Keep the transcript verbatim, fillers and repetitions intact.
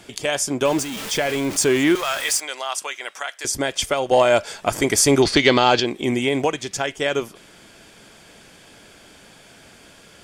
Cass and Domsey chatting to you. Uh, Essendon last week in a practice match fell by, a, I think, a single-figure margin in the end. What did you take out of